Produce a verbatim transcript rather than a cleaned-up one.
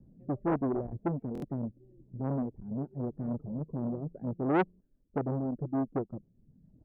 จะช่วยดูแลซึ่งกันและกันและในฐานะอัยการของนครลอสแอนเจลิสจะดำเนินคดีเกี่ยวกับ